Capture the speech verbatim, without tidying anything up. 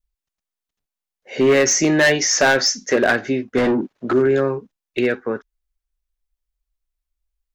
Air Sinai serves Tel Aviv Ben Gurion Airport.